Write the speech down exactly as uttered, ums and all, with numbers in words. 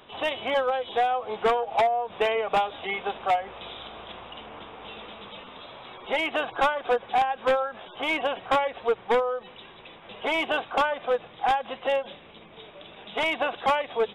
sit here right now and go all day about Jesus Christ? Jesus Christ with adverbs, Jesus Christ with verbs, Jesus Christ with adjectives, Jesus Christ with